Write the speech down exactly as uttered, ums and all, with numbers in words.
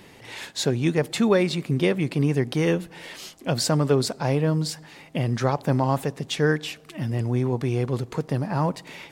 So you have two ways you can give. You can either give of some of those items and drop them off at the church, and then we will be able to put them out